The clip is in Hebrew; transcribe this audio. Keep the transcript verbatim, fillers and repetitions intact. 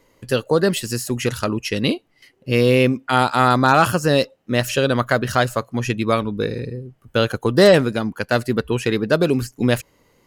יותר קודם, שזה סוג של חלוץ שני. המערך הזה מאפשר למכבי חיפה, כמו שדיברנו בפרק הקודם, וגם כתבתי בטור שלי בדאבל, הוא מאפשר